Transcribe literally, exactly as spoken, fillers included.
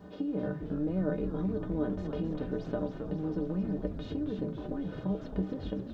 Here, Mary all at once came to herself and was aware that she was in quite a false position.